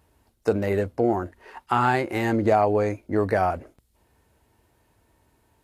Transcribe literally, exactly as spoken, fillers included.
the native born. I am Yahweh your God.